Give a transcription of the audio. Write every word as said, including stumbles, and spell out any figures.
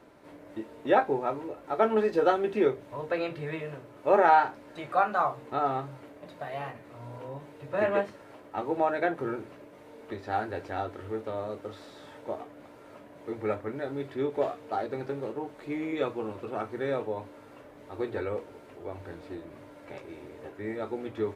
Ya aku, aku akan mesti jatah video. Oh, pengen dhewe ngono. Ora, dikon to. Heeh. Wis bayar. Oh, dibayar, Mas. Aku mau kan gur pisan jajal terus wis to, terus kok ping bola-bali nek video kok tak hitung-hitung kok rugi aku no. Terus akhirnya apa? Aku njaluk uang bensin. Kayak dadi aku video